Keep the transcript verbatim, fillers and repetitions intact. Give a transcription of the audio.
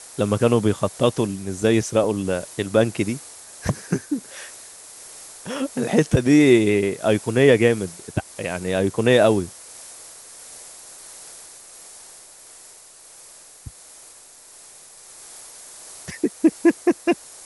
لما كانوا بيخططوا ان ازاي يسرقوا ال- البنك دي. الحتة دي أيقونية جامد، يعني أيقونية قوي.